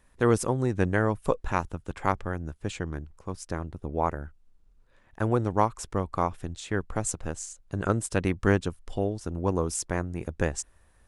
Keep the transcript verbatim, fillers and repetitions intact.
There was only the narrow footpath of the trapper and the fisherman close down to the water, and when the rocks broke off in sheer precipice, an unsteady bridge of poles and willows spanned the abyss.